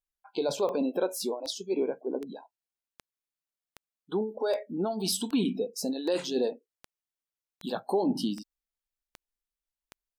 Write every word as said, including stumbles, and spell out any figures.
che la sua penetrazione è superiore a quella degli altri. Dunque non vi stupite se nel leggere i racconti